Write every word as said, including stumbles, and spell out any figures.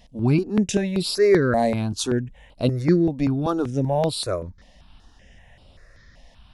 "Wait until you see her," I answered, "and you will be one of them also."